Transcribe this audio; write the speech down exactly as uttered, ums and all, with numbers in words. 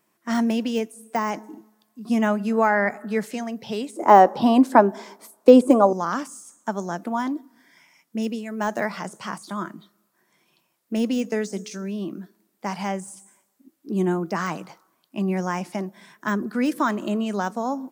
Uh, maybe it's that, you know, you are, you're feeling pace, uh, pain from facing a loss of a loved one. Maybe your mother has passed on. Maybe there's a dream that has, you know, died in your life. And um, grief on any level